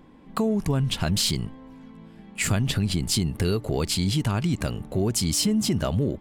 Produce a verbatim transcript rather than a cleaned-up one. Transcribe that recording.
高端产品，全程引进德国及意大利等国际先进的木